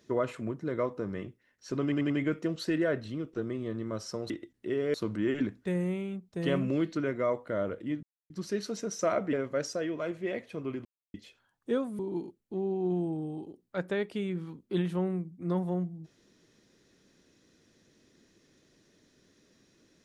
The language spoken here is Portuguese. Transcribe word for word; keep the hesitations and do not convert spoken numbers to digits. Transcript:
eu acho muito legal também. Se eu não me engano, tem um seriadinho também em animação que é sobre ele, Tem, que é tem. muito legal, cara. E não sei se você sabe, é, vai sair o live action do Lilo e Stitch. Eu, o, até que eles vão, não vão